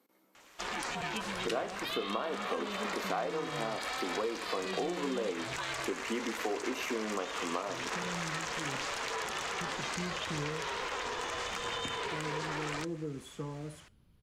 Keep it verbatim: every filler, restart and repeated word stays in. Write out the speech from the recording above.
But I prefer my approach because I don't have to wait for an overlay to appear before issuing my command. A little bit of sauce.